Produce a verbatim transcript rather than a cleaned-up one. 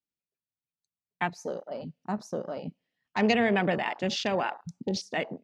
Absolutely. Absolutely. I'm going to remember that. Just show up. Just,